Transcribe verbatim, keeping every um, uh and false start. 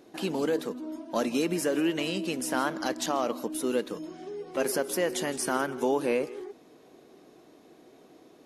की मूरत हो। और ये भी जरूरी नहीं कि इंसान अच्छा और खूबसूरत हो, पर सबसे अच्छा इंसान वो है